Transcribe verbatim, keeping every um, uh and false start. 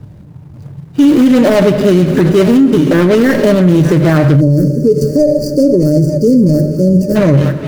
He even advocated forgiving the earlier enemies of Valdemar, which helped stabilize Denmark internally.